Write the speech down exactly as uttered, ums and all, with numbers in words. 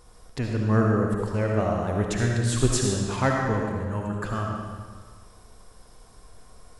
After the murder of Clerval, I returned to Switzerland, heartbroken and overcome.